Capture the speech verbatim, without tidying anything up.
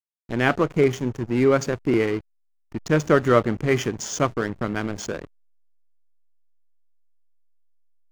an application to the U S F D A to test our drug in patients suffering from M S A.